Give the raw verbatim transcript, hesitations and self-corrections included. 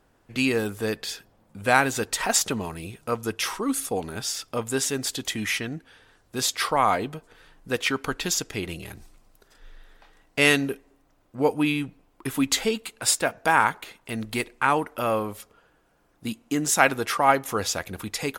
idea that that is a testimony of the truthfulness of this institution, this tribe that you're participating in. And what we, if we take a step back and get out of the inside of the tribe for a second, if we take